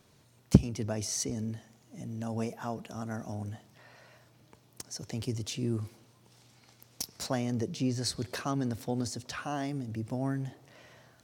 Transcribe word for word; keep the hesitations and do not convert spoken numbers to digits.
tainted by sin and no way out on our own. So thank you that you planned that Jesus would come in the fullness of time and be born